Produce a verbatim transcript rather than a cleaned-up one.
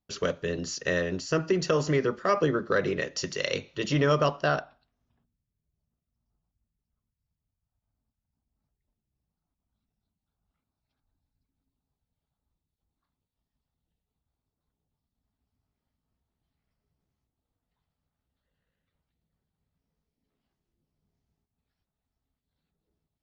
weapons, and something tells me they're probably regretting it today. Did you know about that?